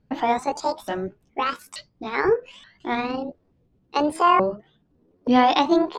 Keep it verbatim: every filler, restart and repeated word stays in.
before I also take some rest now. Um, and so, you know, I think